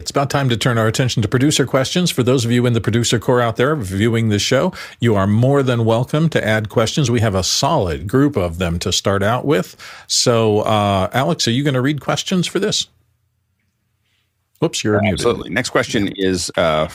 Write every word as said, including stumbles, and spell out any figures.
It's about time to turn our attention to producer questions. For those of you in the producer corps out there viewing this show, you are more than welcome to add questions. We have a solid group of them to start out with. So, uh, Alex, are you going to read questions for this? Whoops, you're muted. Absolutely. Next question is uh,